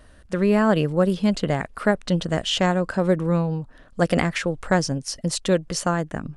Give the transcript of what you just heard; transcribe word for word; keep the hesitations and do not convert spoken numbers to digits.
The reality of what he hinted at crept into that shadow-covered room like an actual presence and stood beside them.